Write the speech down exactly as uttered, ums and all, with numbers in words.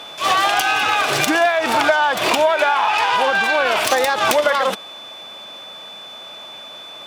Бей, блядь, Коля! Вот двое стоят, Коля.